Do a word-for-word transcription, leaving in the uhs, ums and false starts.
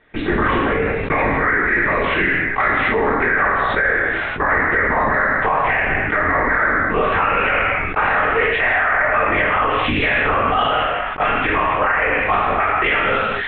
The crewmates don't really people see. I'm sure they're not safe. Right the moment, fucking the moment. Look at them. I don't care. I'll be a mouse. She has no mother. I'm doing a flag. What's about the others?